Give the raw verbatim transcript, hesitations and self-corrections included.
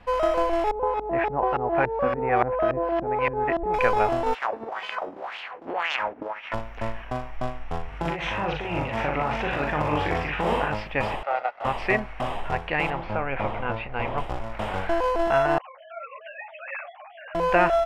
If not, then I'll post a video afterwards telling him that it didn't go well. This has been Code Blaster for the Commodore sixty-four, as suggested by Martin. Again, I'm sorry if I pronounced your name wrong. Uh,